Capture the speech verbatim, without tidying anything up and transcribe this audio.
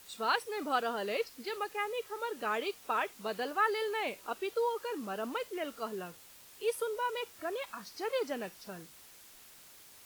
विश्वास नहि भऽ रहल अछि जे मैकेनिक हमर गाड़ीक पार्ट बदलवा लेल नहि अपितु ओकर मरम्मति लेल कहलक। ई सुनबामे कने आश्चर्यजनक छल।